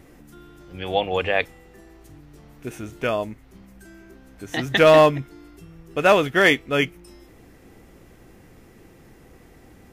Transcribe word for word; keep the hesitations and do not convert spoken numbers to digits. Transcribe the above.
Give me one Warjack. This is dumb. This is dumb. But that was great. Like,